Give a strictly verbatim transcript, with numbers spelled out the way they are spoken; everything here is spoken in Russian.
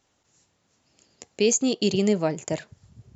песни ирины вальтер